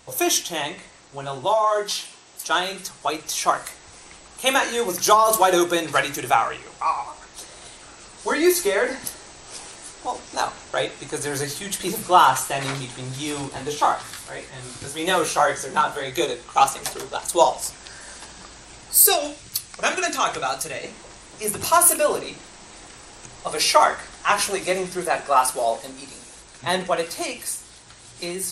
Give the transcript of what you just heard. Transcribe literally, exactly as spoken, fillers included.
a fish tank when a large, giant white shark came at you with jaws wide open, ready to devour you. Ah. Were you scared? Well, no, right? Because there's a huge piece of glass standing between you and the shark, right? And as we know, sharks are not very good at crossing through glass walls. So, what I'm going to talk about today is the possibility of a shark actually getting through that glass wall and eating you. And what it takes is